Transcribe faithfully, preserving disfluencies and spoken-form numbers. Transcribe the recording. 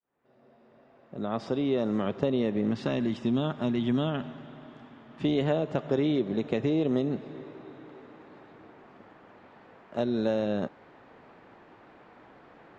العصرية المعتنية بمسائل الاجتماع الإجماع فيها تقريب لكثير من